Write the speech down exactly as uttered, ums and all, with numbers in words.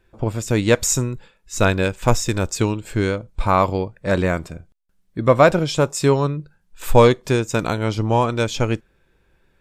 Professor Jepsen seine Faszination für Paro erlernte. Über weitere Stationen folgte sein Engagement an der Charité